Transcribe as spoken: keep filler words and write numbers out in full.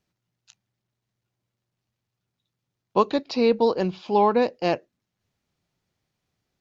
Book a table in Florida at